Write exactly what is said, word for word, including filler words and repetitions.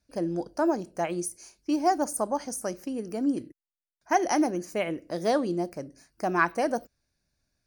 كالمؤتمر التعيس في هذا الصباح الصيفي الجميل. هل أنا بالفعل غاوي نكد كما اعتادت